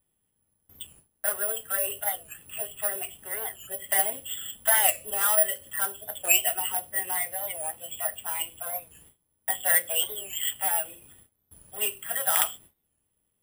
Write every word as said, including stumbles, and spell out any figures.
a really great like postpartum experience with Finn, but now that it's come to the point that my husband and I really want to start trying for a third baby, um, we put it off